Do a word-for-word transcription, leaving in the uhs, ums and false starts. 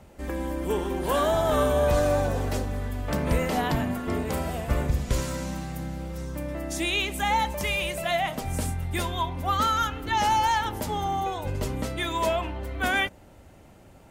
Oh, oh, yeah, yeah. Jesus, Jesus, you are wonderful. You are